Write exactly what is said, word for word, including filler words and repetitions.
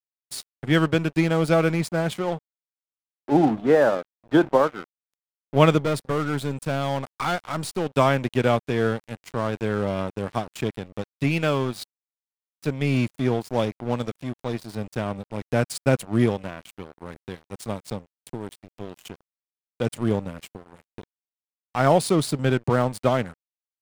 Have you ever been to Dino's out in East Nashville? Ooh, yeah. Good burger. One of the best burgers in town. I, I'm still dying to get out there and try their uh, their hot chicken. But Dino's, to me, feels like one of the few places in town that, like, that's that's real Nashville right there. That's not some touristy bullshit. That's real Nashville right there. I also submitted Brown's Diner.